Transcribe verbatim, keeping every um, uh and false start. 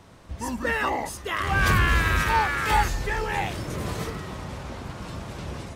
Spill! Stab! Oh, don't do it!